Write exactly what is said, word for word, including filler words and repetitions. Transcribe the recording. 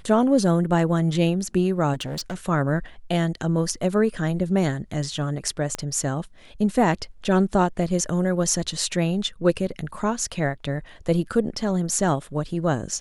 John was owned by one James B. Rogers, a farmer, and a most every kind of man, as John expressed himself. In fact, John thought that his owner was such a strange, wicked, and cross character that he couldn't tell himself what he was.